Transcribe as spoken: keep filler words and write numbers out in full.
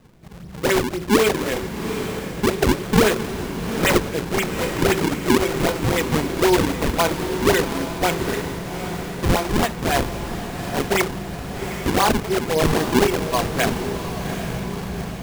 People are